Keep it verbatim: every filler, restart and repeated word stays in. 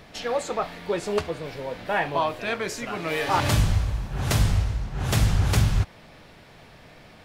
Osoba koju sam upoznao u životu. Daj, molim te. Pa tebe sigurno je.